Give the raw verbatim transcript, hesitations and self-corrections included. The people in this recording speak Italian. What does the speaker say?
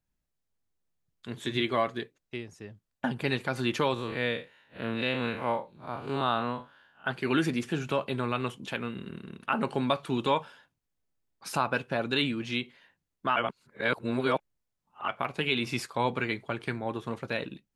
Non so se ti ricordi. Sì, sì. Anche nel caso di Choso, che è un oh, umano, anche con lui si è dispiaciuto e non l'hanno, cioè, non, hanno combattuto, sta per perdere Yuji, ma eh, comunque, a parte che li si scopre che in qualche modo sono fratelli.